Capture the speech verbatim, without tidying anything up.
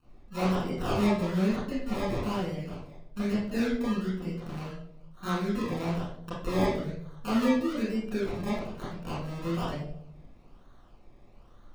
Welche er benötigt Vorteile, meine Eltern liebten Hamid Omar, Abroad, alle die Eltern Mordkampagne